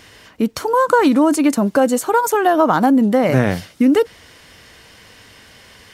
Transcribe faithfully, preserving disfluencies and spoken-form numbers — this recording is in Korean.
이 통화가 이루어지기 전까지 설왕설래가 많았는데 네. 윤 대